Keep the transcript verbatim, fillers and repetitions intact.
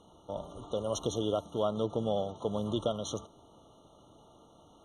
Tenemos que seguir actuando como, como indican esos